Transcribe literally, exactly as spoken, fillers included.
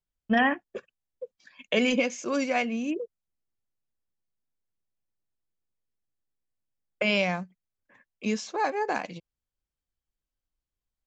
né? Ele ressurge ali, é, isso é verdade.